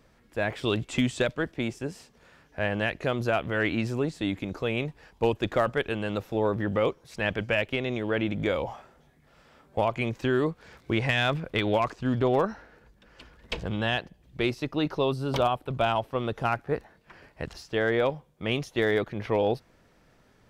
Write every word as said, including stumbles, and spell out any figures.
It's actually two separate pieces, and that comes out very easily, so you can clean both the carpet and then the floor of your boat. Snap it back in and you're ready to go. Walking through, we have a walk-through door, and that basically closes off the bow from the cockpit at the stereo, main stereo controls.